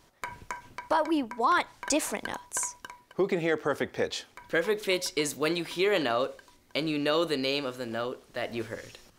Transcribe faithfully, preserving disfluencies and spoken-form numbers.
But we want different notes. Who can hear perfect pitch? Perfect pitch is when you hear a note and you know the name of the note that you heard.